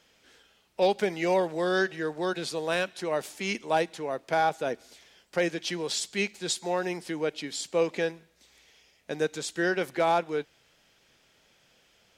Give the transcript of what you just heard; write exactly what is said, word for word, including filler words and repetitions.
Open your word. Your word is a lamp to our feet, light to our path. I pray that you will speak this morning through what you've spoken, and that the Spirit of God would